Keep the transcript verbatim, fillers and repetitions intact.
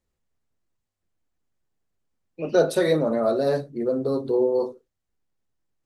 मतलब अच्छा गेम होने वाला है, इवन दो दो